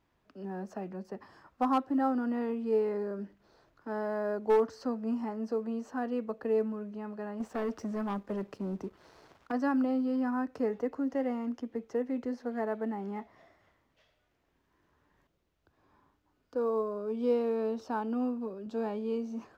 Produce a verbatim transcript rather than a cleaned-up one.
साइडों से। वहाँ पे ना उन्होंने ये गोट्स हो गई, हैंस हो गई, सारे बकरे मुर्गियाँ वगैरह ये सारी चीज़ें वहाँ पे रखी हुई थी। अच्छा हमने ये यहाँ खेलते खुलते रहे हैं, इनकी पिक्चर वीडियोस वगैरह बनाई हैं। तो ये सानू जो है ये